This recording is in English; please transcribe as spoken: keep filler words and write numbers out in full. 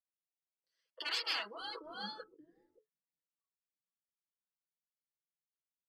Can I get a woo woo?